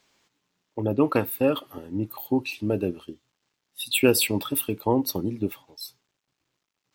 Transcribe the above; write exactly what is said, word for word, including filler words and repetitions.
On a donc affaire à un micro-climat d'abri, situation très fréquente en Île-de-France.